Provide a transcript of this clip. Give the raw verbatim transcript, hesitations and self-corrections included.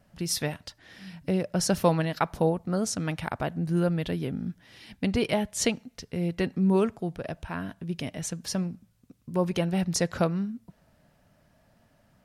blive svært. Mm. Øh, og så får man en rapport med, som man kan arbejde videre med derhjemme. Men det er tænkt, øh, den målgruppe af par, vi gerne, altså, som, hvor vi gerne vil have dem til at komme